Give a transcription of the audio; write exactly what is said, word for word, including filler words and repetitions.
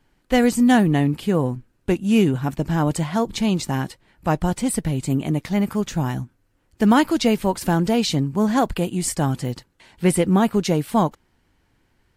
There is no known cure, but you have the power to help change that by participating in a clinical trial. The Michael J. Fox Foundation will help get you started. Visit Michael J. Fox